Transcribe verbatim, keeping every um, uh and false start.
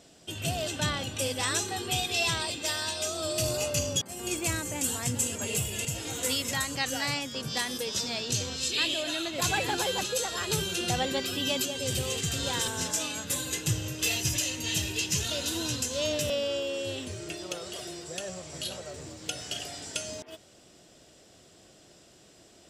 राम मेरे आ जाओ। यहाँ पे हनुमान जी बड़े दीपदान करना है, दीपदान बेचने आई है। हाँ दोनों में डबल डबल बत्ती लगाना, डबल बत्ती के दिया दे दो पिया।